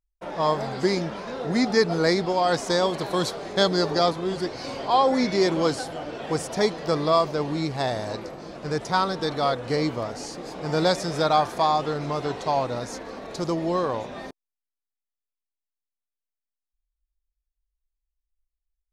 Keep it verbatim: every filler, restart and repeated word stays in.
Of being, we didn't label ourselves the First Family of Gospel Music. All we did was, was take the love that we had and the talent that God gave us and the lessons that our father and mother taught us to the world.